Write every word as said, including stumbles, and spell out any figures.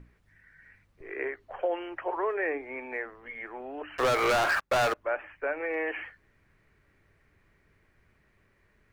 کنترل این ویروس و رهبر بستنش